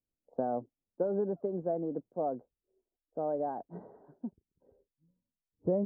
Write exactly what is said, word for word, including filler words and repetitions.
So those are the things I need to plug. That's all I got. Thank